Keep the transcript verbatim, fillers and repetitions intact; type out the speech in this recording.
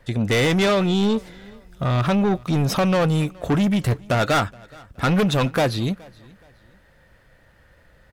지금 네 명이 어, 한국인 선원이 고립이 됐다가 방금 전까지